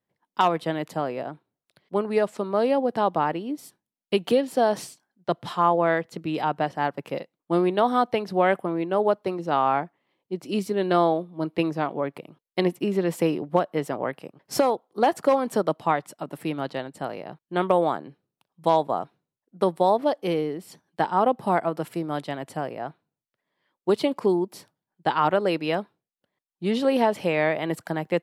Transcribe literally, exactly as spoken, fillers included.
our genitalia. When we are familiar with our bodies, it gives us the power to be our best advocate. When we know how things work, when we know what things are, it's easy to know when things aren't working. And it's easy to say what isn't working. So let's go into the parts of the female genitalia. Number one, vulva. The vulva is the outer part of the female genitalia, which includes the outer labia, usually has hair and is connected